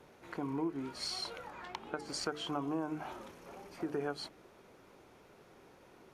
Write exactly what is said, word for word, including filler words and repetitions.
Okay, movies. That's the section I'm in. See if they have some